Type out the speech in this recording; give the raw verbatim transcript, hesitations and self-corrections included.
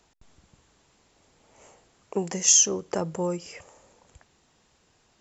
дышу тобой